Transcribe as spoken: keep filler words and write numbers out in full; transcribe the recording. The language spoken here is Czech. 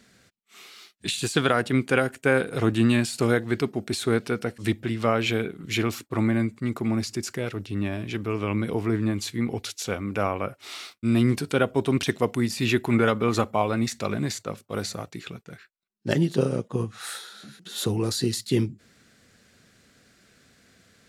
Ještě se vrátím teda k té rodině. Z toho, jak vy to popisujete, tak vyplývá, že žil v prominentní komunistické rodině, že byl velmi ovlivněn svým otcem dále. Není to teda potom překvapující, že Kundera byl zapálený stalinista v padesátých letech? Není to jako souhlasí s tím.